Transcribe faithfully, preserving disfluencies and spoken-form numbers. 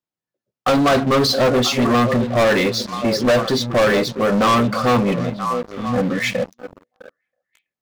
Unlike most other Sri Lankan parties, these leftist parties were non-communal in membership.